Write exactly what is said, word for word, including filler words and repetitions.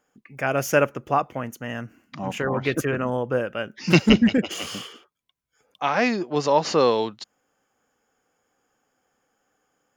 Gotta set up the plot points, man. I'm oh, sure we'll get to it in a little bit, but I was also